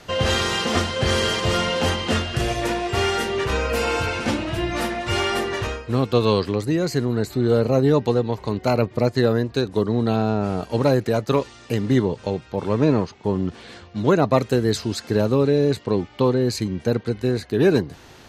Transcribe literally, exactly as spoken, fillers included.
No todos los días en un estudio de radio podemos contar prácticamente con una obra de teatro en vivo, o por lo menos con buena parte de sus creadores, productores, intérpretes que vienen